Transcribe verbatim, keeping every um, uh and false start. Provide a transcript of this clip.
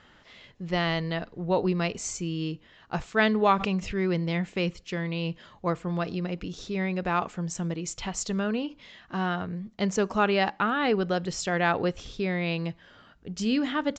than what we might see a friend walking through in their faith journey, or from what you might be hearing about from somebody's testimony. Um, and so, Claudia, I would love to start out with hearing, do you have a